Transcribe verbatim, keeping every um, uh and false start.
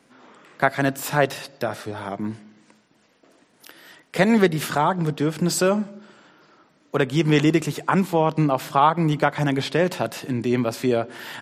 gar keine Zeit dafür haben. Kennen wir die Fragen, Bedürfnisse oder geben wir lediglich Antworten auf Fragen, die gar keiner gestellt hat in dem, was wir